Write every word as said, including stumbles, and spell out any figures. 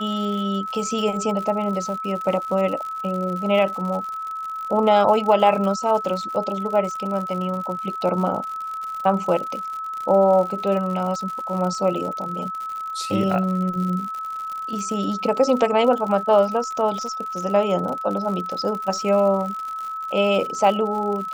y que siguen siendo también un desafío para poder eh, generar como una o igualarnos a otros, otros lugares que no han tenido un conflicto armado tan fuerte o que tuvieron una base un poco más sólida también. Sí, ah, Em, y sí, y creo que se impregna de igual forma todos los, todos los aspectos de la vida, ¿no? Todos los ámbitos, educación, eh, salud,